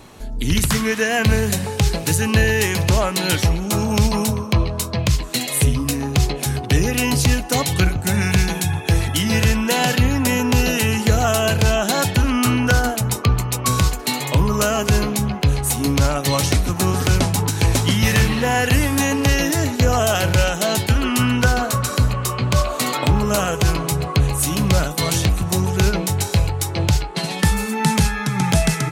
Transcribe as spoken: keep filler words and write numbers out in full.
Esingdemi bizning tanishuv seni birinchi topqir ko'rib erinlarini yaratimda angladim seni g'oshiq bo'ldim erinlarini yaratimda angladim seni g'oshiq bo'ldim